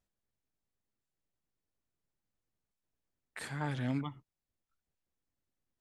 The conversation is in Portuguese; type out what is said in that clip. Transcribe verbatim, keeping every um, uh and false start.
Caramba.